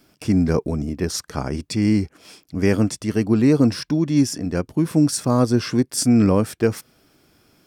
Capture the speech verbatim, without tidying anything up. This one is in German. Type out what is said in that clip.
Kinderuni des K I T. Während die regulären Studis in der Prüfungsphase schwitzen, läuft der